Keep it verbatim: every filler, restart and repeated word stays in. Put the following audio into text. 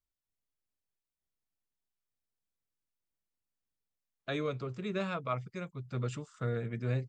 ايوه انت قلت لي دهب، على فكره كنت بشوف آه، فيديوهات